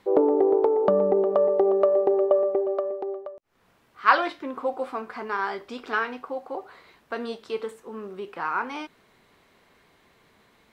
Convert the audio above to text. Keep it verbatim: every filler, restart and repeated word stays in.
Hallo, ich bin Coco vom Kanal Die kleine Coco. Bei mir geht es um vegane